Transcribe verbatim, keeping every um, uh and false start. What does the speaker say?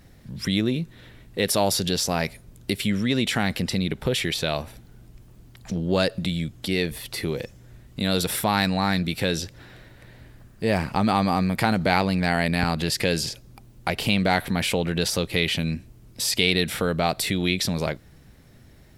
really. It's also just like, if you really try and continue to push yourself, what do you give to it? You know, there's a fine line, because yeah, I'm I'm I'm kind of battling that right now, just because I came back from my shoulder dislocation, skated for about two weeks and was like,